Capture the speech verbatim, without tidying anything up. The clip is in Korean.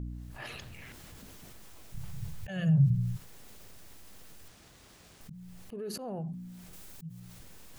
네. 그래서